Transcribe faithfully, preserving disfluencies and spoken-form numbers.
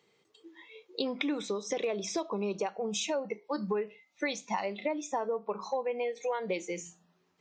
Incluso se realizó con ella un show de fútbol freestyle realizado por jóvenes ruandeses.